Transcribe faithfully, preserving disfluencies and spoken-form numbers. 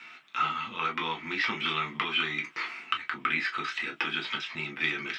A, lebo myslím, že len v Božej blízkosti a to, že sme s ním, vieme